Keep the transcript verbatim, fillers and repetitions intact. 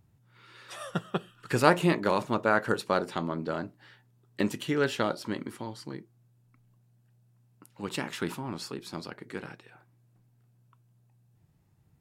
Because I can't golf. My back hurts by the time I'm done. And tequila shots make me fall asleep. Which actually, falling asleep sounds like a good idea.